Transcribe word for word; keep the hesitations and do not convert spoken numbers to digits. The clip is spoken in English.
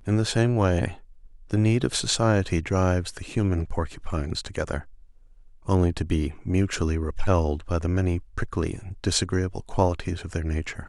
In the same way, the need of society drives the human porcupines together, only to be mutually repelled by the many prickly and disagreeable qualities of their nature.